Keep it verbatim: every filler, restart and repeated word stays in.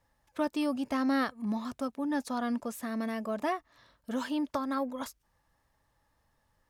प्रतियोगितामा महत्त्वपूर्ण चरणको सामना गर्दा रहिम तनाउग्रस्त